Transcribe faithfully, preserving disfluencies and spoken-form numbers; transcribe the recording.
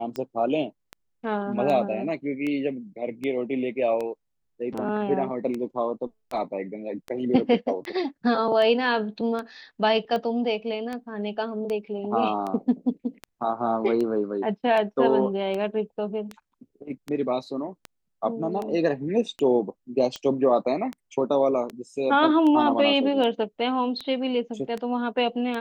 आराम से खा लें। हाँ हाँ मजा आता है हाँ। ना, क्योंकि जब घर की रोटी लेके आओ एकदम हाँ बिना यार। होटल के खाओ तो मजा आता है एकदम, कहीं भी रोटी खाओ तो। हाँ वही ना, अब तुम बाइक का तुम देख लेना, खाने का हम देख लेंगे। हाँ हाँ हाँ, वही वही वही। अच्छा अच्छा बन तो जाएगा ट्रिप तो फिर। एक मेरी बात सुनो, अपना ना हम्म। एक रखेंगे स्टोव, गैस स्टोव जो आता है ना छोटा वाला, जिससे हाँ अपना हम वहां खाना पे बना ये भी सके। कर सकते हैं, होम स्टे भी ले सकते हैं, तो वहां पे अपने